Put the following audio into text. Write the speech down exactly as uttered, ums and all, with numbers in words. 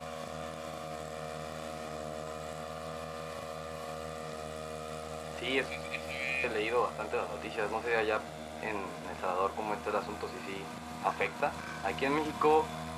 Sí, es, he leído bastante las noticias, no sé allá en El Salvador cómo está el asunto, si sí afecta. Aquí en México